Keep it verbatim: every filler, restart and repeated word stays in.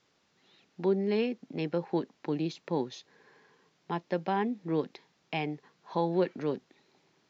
Boon Lay Neighbourhood Police Post Martaban Road and Howard Road